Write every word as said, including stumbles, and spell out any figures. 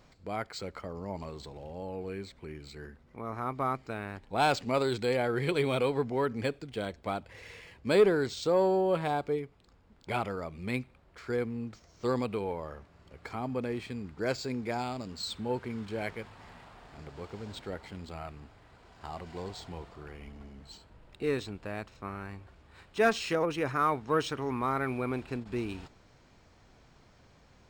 Box of Coronas will always please her. Well, how about that? Last Mother's Day, I really went overboard and hit the jackpot. Made her so happy. Got her a mink-trimmed Thermidor, a combination dressing gown and smoking jacket, and a book of instructions on how to blow smoke rings. Isn't that fine? Just shows you how versatile modern women can be.